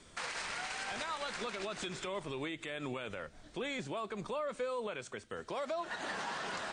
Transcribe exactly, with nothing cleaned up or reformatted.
And now let's look at what's in store for the weekend weather. Please welcome Chlorophyll Lettuce Crisper. Chlorophyll?